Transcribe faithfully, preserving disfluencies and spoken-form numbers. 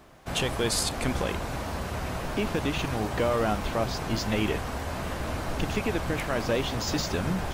Checklist complete. If additional go-around thrust is needed, configure the pressurization system